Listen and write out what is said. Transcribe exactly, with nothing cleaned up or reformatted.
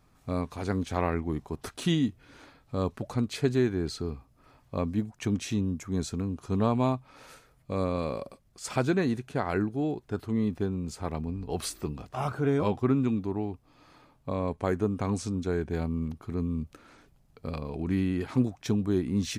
어, 가장 잘 알고 있고 특히 어, 북한 체제에 대해서 어, 미국 정치인 중에서는 그나마 어, 사전에 이렇게 알고 대통령이 된 사람은 없었던 것 같아요. 아, 그래요? 어, 그런 정도로 어, 바이든 당선자에 대한 그런 어, 우리 한국 정부의 인식